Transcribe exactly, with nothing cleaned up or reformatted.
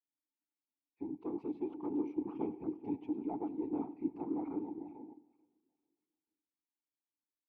Entonces es cuando surge el techo de la variedad y tabla redonda.